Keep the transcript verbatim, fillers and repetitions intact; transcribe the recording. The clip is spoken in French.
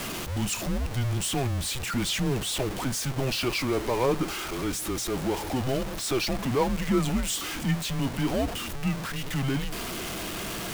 Moscou, dénonçant une situation sans précédent, cherche la parade. Reste à savoir comment, sachant que l'arme du gaz russe est inopérante depuis que la Libye...